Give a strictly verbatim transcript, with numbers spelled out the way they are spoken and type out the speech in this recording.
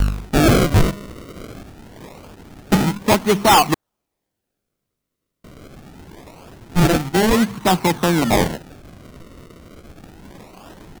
Check this out. There's a very special thing about it.